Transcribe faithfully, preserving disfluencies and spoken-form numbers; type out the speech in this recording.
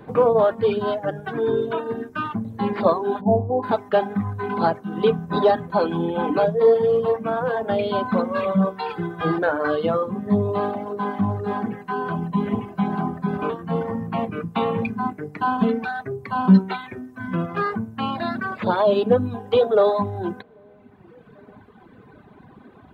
có tiền song hú hấp canhผัดลิบยันพังเมื่อมาในพอหน้ายองสายน้ำเลี้ยงลง